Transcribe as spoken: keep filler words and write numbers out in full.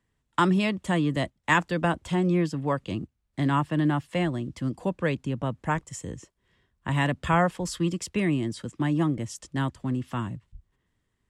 I'm here to tell you that after about ten years of working, and often enough failing to incorporate the above practices, I had a powerful, sweet experience with my youngest, now twenty-five.